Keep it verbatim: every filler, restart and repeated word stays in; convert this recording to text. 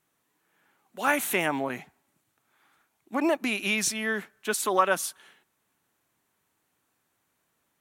Why family? Wouldn't it be easier just to let us